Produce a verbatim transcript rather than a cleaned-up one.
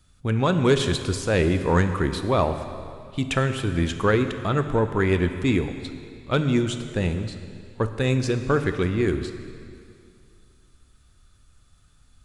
When one wishes to save or increase wealth, he turns to these great unappropriated fields, unused things, or things imperfectly used.